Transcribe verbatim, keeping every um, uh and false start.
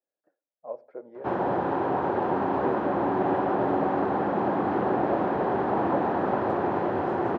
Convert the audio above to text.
Aus Premiere.